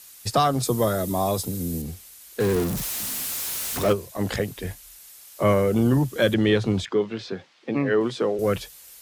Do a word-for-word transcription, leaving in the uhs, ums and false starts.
I starten så var jeg meget sådan øh, vred omkring det. Og nu er det mere sådan en skuffelse, en mm. øvelse over, at